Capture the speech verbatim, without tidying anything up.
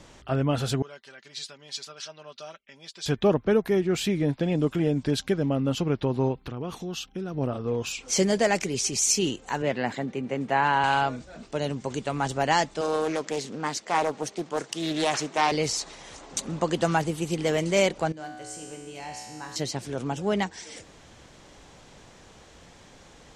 Además, asegura que la crisis también se está dejando notar en este sector, pero que ellos siguen teniendo clientes que demandan sobre todo trabajos elaborados. ¿Se nota la crisis? Sí. A ver, la gente intenta poner un poquito más barato, lo que es más caro, pues tipo orquídeas y tal, es un poquito más difícil de vender, cuando antes sí vendías más esa flor más buena.